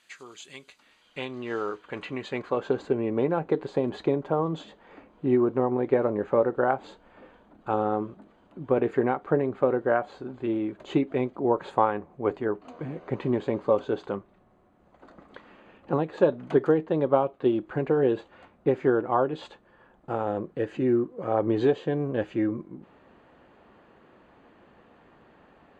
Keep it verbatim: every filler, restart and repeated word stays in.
ink in your continuous ink flow system, you may not get the same skin tones you would normally get on your photographs. Um, but if you're not printing photographs, the cheap ink works fine with your continuous ink flow system. And like I said, the great thing about the printer is if you're an artist, um, if you're a musician, if you